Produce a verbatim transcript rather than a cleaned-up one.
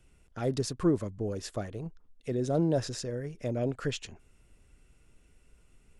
I disapprove of boys fighting. It is unnecessary and unchristian.